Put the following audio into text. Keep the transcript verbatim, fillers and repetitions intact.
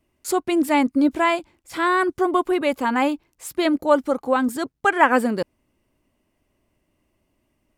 Shopping जायेन्टनिफ्राय सानफ्रोमबो फैबाय थानाय स्पेम कलफोरखौ आं जोबोद रागा जोंदों।